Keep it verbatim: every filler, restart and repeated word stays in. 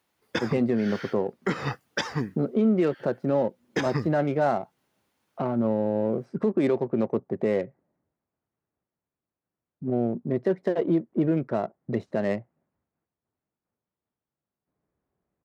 原住民のことをインディオスたちの街並みがあのー、すごく色濃く残ってて、もうめちゃくちゃ異文化でしたね。